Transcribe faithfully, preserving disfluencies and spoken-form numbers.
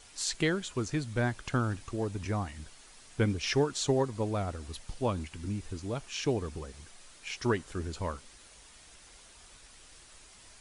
Scarce was his back turned toward the giant, than the short sword of the latter was plunged beneath his left shoulder blade, straight through his heart.